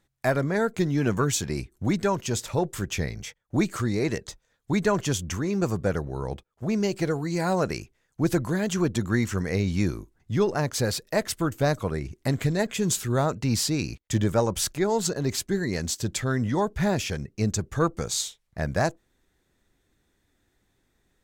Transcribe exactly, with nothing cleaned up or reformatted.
At American University, we don't just hope for change, we create it. We don't just dream of a better world, we make it a reality. With a graduate degree from A U, you'll access expert faculty and connections throughout D C to develop skills and experience to turn your passion into purpose. And that